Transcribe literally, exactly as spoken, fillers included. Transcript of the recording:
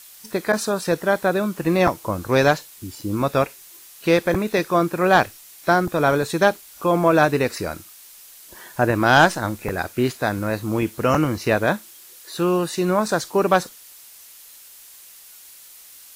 En este caso se trata de un trineo con ruedas y sin motor que permite controlar tanto la velocidad como la dirección. Además, aunque la pista no es muy pronunciada, sus sinuosas curvas